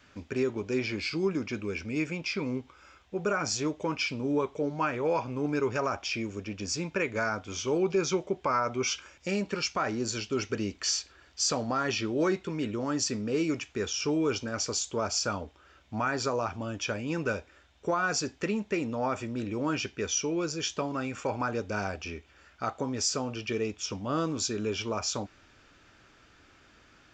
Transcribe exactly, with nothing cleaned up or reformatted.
Emprego desde julho de dois mil e vinte e um, o Brasil continua com o maior número relativo de desempregados ou desocupados entre os países dos B R I C S. São mais de oito milhões e meio de pessoas nessa situação. Mais alarmante ainda, quase trinta e nove milhões de pessoas estão na informalidade. A Comissão de Direitos Humanos e Legislação